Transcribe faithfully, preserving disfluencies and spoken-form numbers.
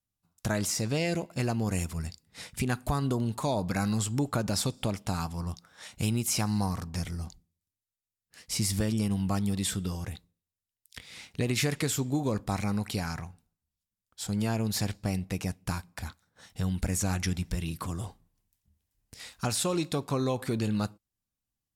tra il severo e l'amorevole, fino a quando un cobra non sbuca da sotto al tavolo e inizia a morderlo. Si sveglia in un bagno di sudore. Le ricerche su Google parlano chiaro. Sognare un serpente che attacca è un presagio di pericolo. Al solito colloquio del mattino,